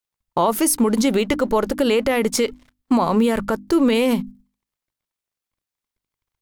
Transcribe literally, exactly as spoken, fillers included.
Office முடிஞ்சு வீட்டுக்கு போறதுக்கு லேட் ஆயிடுச்சு. மாமியார் கத்துமே.